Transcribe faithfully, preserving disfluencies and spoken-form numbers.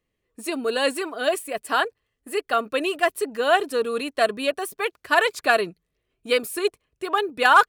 ز ملٲزم ٲسۍ یژھان ز کمپنی گژھِ غٲر ضروری تربیتس پیٹھ خرچ کرٕنۍ ییٚمہ سۭتۍ تمن بیٛاکھ